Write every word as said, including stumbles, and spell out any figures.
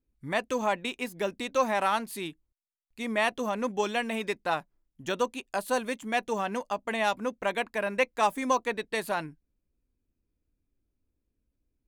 ਮੈਂ ਤੁਹਾਡੀ ਇਸ ਗ਼ਲਤੀ ਤੋਂ ਹੈਰਾਨ ਸੀ ਕਿ ਮੈਂ ਤੁਹਾਨੂੰ ਬੋਲਣ ਨਹੀਂ ਦਿੱਤਾ ਜਦੋਂ ਕਿ ਅਸਲ ਵਿੱਚ ਮੈਂ ਤੁਹਾਨੂੰ ਆਪਣੇ ਆਪ ਨੂੰ ਪ੍ਰਗਟ ਕਰਨ ਦੇ ਕਾਫ਼ੀ ਮੌਕੇ ਦਿੱਤੇ ਸਨ।